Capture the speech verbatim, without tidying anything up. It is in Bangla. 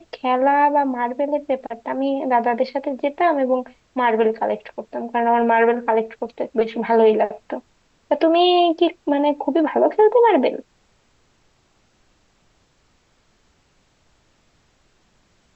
খেলা বা মার্বেলের ব্যাপারটা, আমি দাদাদের সাথে যেতাম এবং মার্বেল কালেক্ট করতাম, কারণ আমার মার্বেল কালেক্ট করতে বেশ ভালোই লাগতো। তা তুমি কি মানে খুবই ভালো খেলতে মার্বেল?